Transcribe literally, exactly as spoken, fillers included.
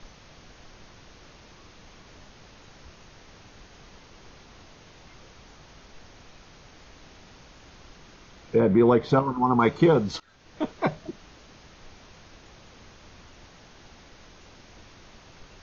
Yeah, it'd be like selling one of my kids.